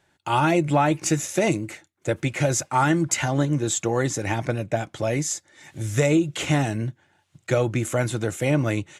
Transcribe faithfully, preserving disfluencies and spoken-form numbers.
I'd like to think that because I'm telling the stories that happen at that place, they can go be friends with their family